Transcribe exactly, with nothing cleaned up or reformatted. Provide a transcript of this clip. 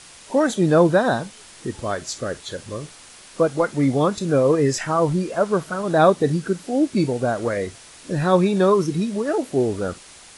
"Of course we know that," replied Striped Chipmunk. "But what we want to know is how he ever found out that he could fool people that way, and how he knows that he will fool them."